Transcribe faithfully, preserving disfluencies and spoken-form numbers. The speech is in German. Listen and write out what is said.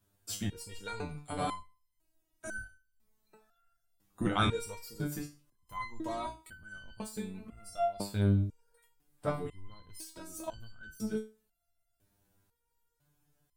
Das Spiel ist nicht lang, aber gut, eine ist noch zusätzlich. Dagobah, kennt man ja auch aus den Star Wars Filmen. Da wo Yoda ist, das ist auch noch ein zusätzlich.